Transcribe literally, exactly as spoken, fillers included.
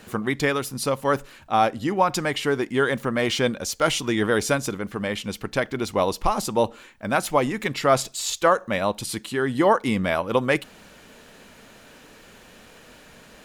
different retailers and so forth. Uh, you want to make sure that your information, especially your very sensitive information, is protected as well as possible. And that's why you can trust StartMail to secure your email. It'll make